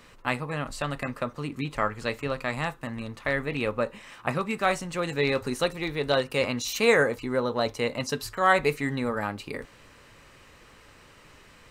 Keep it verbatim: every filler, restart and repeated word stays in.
I hope I don't sound like I'm a complete retard, because I feel like I have been the entire video, but I hope you guys enjoyed the video. Please like the video if you liked it, and share if you really liked it, and subscribe if you're new around here.